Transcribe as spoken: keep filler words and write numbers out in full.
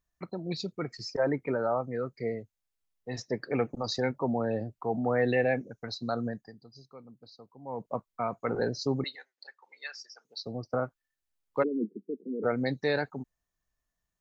parte muy superficial y que le daba miedo que, este, que lo conocieran como, eh, como él era personalmente. Entonces, cuando empezó como a, a perder su brillo, entre comillas, y se empezó a mostrar cuál era el tipo, como realmente era como